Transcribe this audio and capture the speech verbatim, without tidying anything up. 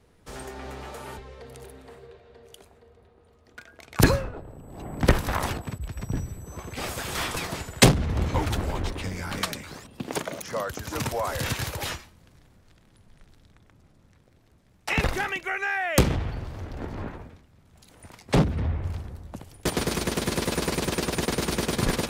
Overwatch K I A. Charges acquired. Incoming grenade!